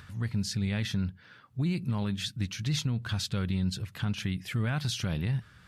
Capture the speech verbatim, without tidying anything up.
reconciliation, we acknowledge the traditional custodians of country throughout Australia